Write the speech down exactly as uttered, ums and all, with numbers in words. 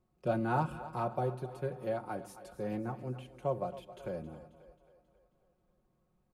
Danach arbeitete er als Trainer und Torwarttrainer.